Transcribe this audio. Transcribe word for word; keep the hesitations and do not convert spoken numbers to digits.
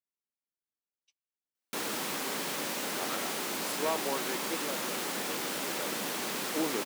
Soit manger que de la viande ou ne